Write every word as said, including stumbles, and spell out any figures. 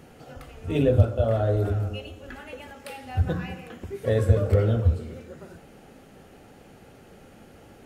Y le faltaba aire. Que ni pulmones ya no pueden dar más aire. Ese es el problema.